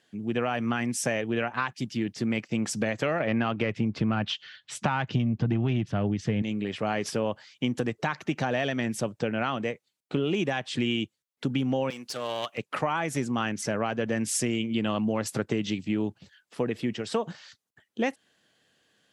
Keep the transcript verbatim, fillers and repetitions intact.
with the right mindset, with the right attitude to make things better and not getting too much stuck into the weeds, how we say in English, right? So into the tactical elements of turnaround that could lead actually to be more into a crisis mindset rather than seeing, you know, a more strategic view for the future. So let's